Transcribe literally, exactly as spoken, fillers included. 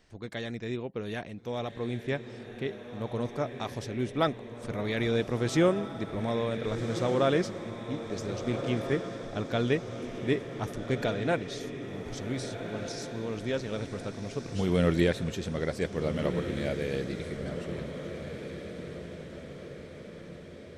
Fuqueca ya ni te digo, pero ya en toda la provincia que no conozca a José Luis Blanco, ferroviario de profesión, diplomado en Relaciones Laborales y desde dos mil quince alcalde de Azuqueca de Henares. José Luis, buenos, muy buenos días y gracias por estar con nosotros. Muy buenos días y muchísimas gracias por darme la oportunidad de dirigirme a vosotros.